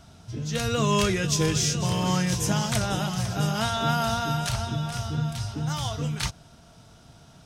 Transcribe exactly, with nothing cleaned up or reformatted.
جلوی چشمای ترم